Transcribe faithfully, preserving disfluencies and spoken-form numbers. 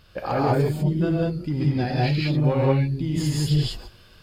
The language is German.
Alle von Ihnen, die mit hineinschreiben wollen, dies nicht